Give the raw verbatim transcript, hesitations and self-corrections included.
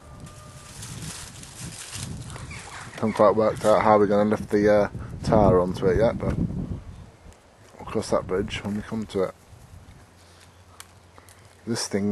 Haven't quite worked out how we're going to lift the uh, tower onto it yet, but we'll cross that bridge when we come to it. This thing